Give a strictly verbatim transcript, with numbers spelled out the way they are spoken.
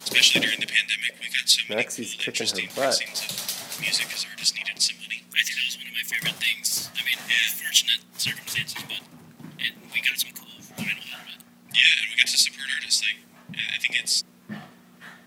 Especially during the pandemic, we got so many Maxie's cool, interesting pricings of music because artists needed some money. I think that was one of my favorite things. I mean, yeah, fortunate circumstances, but it, we got some cool vinyl out of it. Yeah, and we got to support artists. Like, I think it's